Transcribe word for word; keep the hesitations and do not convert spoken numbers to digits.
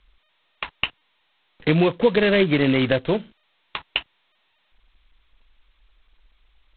imwe kuongerera igiri ni ithatu